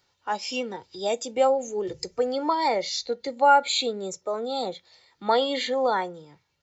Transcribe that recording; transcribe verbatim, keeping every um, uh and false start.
Афина, я тебя уволю. Ты понимаешь, что ты вообще не исполняешь мои желания?